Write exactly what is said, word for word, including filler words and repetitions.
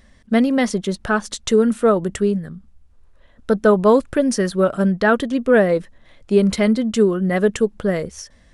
Many messages passed to and fro between them. But though both princes were undoubtedly brave, the intended duel never took place.